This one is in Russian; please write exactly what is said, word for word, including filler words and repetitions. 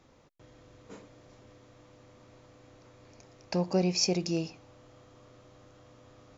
токарев сергей